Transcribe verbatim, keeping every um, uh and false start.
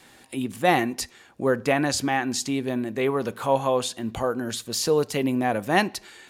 event where Dennis, Matt, and Steven, they were the co-hosts and partners facilitating that event.